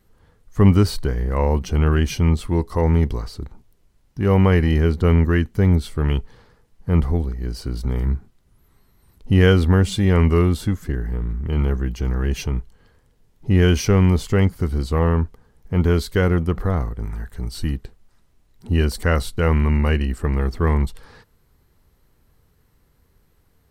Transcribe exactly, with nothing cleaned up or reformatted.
From this day all generations will call me blessed. The Almighty has done great things for me, and holy is his name. He has mercy on those who fear him in every generation. He has shown the strength of his arm, and has scattered the proud in their conceit. He has cast down the mighty from their thrones,